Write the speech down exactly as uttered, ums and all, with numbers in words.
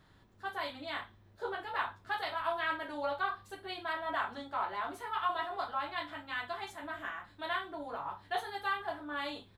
เข้าใจไหมเนี่ยคือมันก็แบบเข้าใจว่าเอางานมาดูแล้วก็สกรีนมาระดับหนึ่งก่อนแล้วไม่ใช่ว่าเอามาทั้งหมดร้อยงานพันงานก็ให้ฉันมาหามานั่งดูหรอแล้วฉันจะจ้างเธอทำไม